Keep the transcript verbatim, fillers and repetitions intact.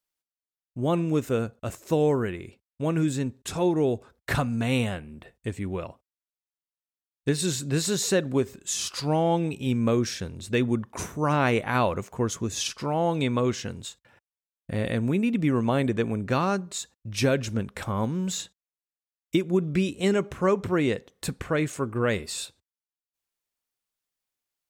one with a authority, one who's in total command, if you will. This is this is said with strong emotions. They would cry out, of course, with strong emotions. And we need to be reminded that when God's judgment comes, it would be inappropriate to pray for grace.